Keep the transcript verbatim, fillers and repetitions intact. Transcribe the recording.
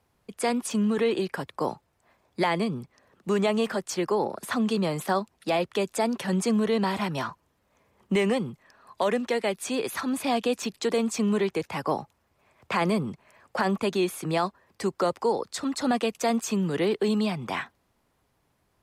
짠 직물을 일컫고 라는 문양이 거칠고 성기면서 얇게 짠 견직물을 말하며 능은 얼음결같이 섬세하게 직조된 직물을 뜻하고 다는 광택이 있으며 두껍고 촘촘하게 짠 직물을 의미한다.